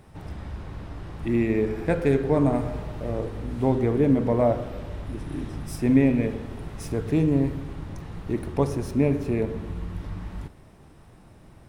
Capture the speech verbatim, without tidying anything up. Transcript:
И эта икона долгое время была семейной святыней, и после смерти